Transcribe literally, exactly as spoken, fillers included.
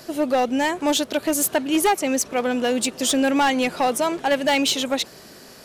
Wygodne, może trochę ze stabilizacją jest problem dla ludzi, którzy normalnie chodzą, ale wydaje mi się, że właśnie